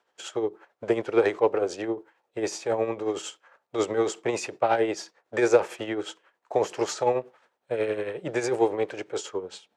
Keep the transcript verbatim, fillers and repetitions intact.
Isso, dentro da Recall Brasil, esse é um dos, dos meus principais desafios, construção é, e desenvolvimento de pessoas.